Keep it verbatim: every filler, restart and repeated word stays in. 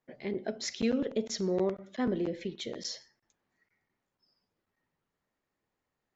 and obscure its more familiar features.